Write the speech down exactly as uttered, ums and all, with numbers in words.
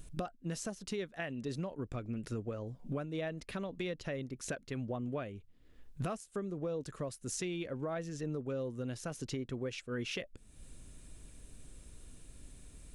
But necessity of end is not repugnant to the will, when the end cannot be attained except in one way. Thus, from the will to cross the sea arises in the will the necessity to wish for a ship.